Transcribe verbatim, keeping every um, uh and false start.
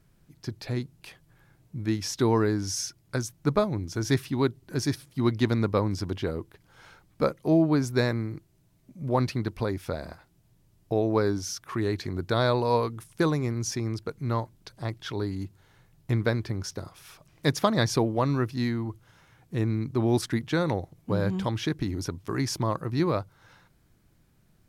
to take the stories as the bones, as if you were as if you were given the bones of a joke, but always then wanting to play fair, always creating the dialogue, filling in scenes, but not actually inventing stuff. It's funny, I saw one review in the Wall Street Journal where mm-hmm. Tom Shippey, who's a very smart reviewer,